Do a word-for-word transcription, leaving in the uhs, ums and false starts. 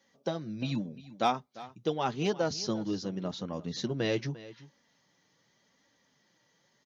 mil, tá? Então, a redação do Exame Nacional do Ensino Médio